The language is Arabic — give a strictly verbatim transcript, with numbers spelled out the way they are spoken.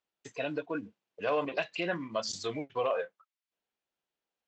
الكلام ده كله، اللي هو من الآخر كده ما تصدموش برأيك.